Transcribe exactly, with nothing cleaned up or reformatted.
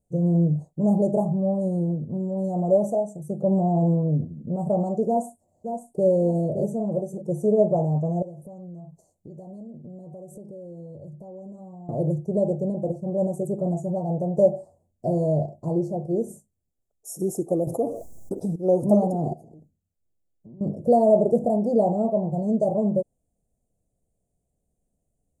Tienen unas letras muy, muy amorosas, así como más románticas, que eso me parece que sirve para poner de fondo. Y también me parece que está bueno el estilo que tiene, por ejemplo, no sé si conoces la cantante eh, Alicia Keys. Sí, sí, conozco. Me gusta mucho. Bueno, mm, claro, porque es tranquila, ¿no? Como que no interrumpe.